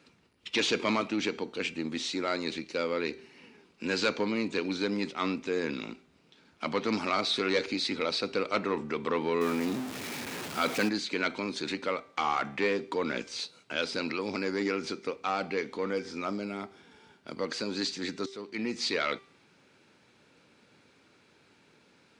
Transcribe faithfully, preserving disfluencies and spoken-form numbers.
Ještě se pamatuju, že po každém vysílání říkávali, nezapomeňte uzemnit anténu. A potom hlásil jakýsi hlasatel Adolf Dobrovolný a ten vždycky na konci říkal A D konec. A já jsem dlouho nevěděl, co to A D konec znamená a pak jsem zjistil, že to jsou iniciál.